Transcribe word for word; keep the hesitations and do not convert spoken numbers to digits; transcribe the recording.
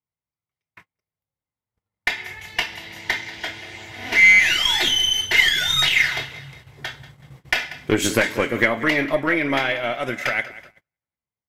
There's just that click. Okay, I'll bring in I'll bring in my uh, other track.